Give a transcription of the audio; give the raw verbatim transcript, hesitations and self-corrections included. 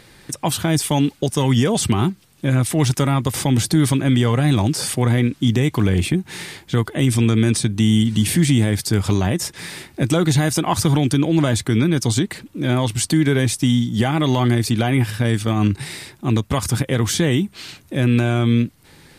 Het afscheid van Otto Jelsma, uh, voorzitter raad van bestuur van M B O Rijnland, voorheen I D-college. Is ook een van de mensen die die fusie heeft uh, geleid. Het leuke is, hij heeft een achtergrond in de onderwijskunde, net als ik. Uh, als bestuurder is hij jarenlang heeft hij leiding gegeven aan, aan dat prachtige R O C. En um,